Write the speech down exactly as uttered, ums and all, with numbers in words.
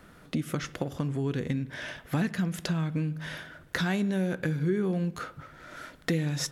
die versprochen wurde in Wahlkampftagen, keine Erhöhung des